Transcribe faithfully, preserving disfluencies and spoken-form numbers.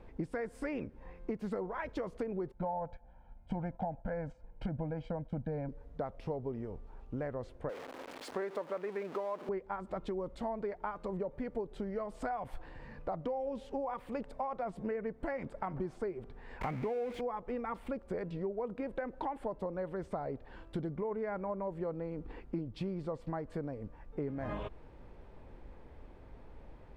He says, sin, it is a righteous thing with God to recompense tribulation to them that trouble you. Let us pray. Spirit of the living God, we ask that you will turn the heart of your people to yourself, that those who afflict others may repent and be saved, and those who have been afflicted, you will give them comfort on every side, to the glory and honor of your name, in Jesus' mighty name. Amen.